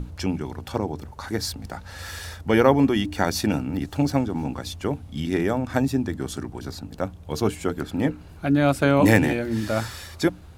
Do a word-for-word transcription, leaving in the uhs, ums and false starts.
집중적으로 털어보도록 하겠습니다. 뭐 여러분도 익히 아시는 이 통상 전문가시죠. 이혜영 한신대 교수를 모셨습니다. 어서 오십시오, 교수님. 안녕하세요. 네네. 이혜영입니다. 지금